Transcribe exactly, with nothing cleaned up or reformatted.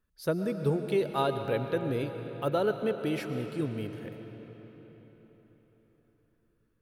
संदिग्धों के आज ब्रैम्पटन में अदालत में पेश होने की उम्मीद है।